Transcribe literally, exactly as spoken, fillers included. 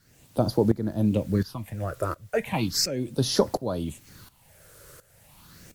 that's what we're going to end up with, something like that. Okay, so the Shockwave.